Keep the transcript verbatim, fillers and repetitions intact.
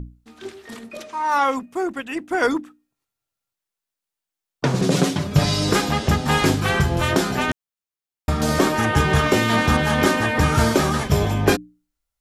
Oh, poopity poop.